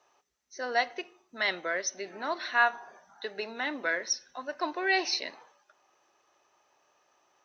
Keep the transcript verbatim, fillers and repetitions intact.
Selected members did not have to be members of the corporation.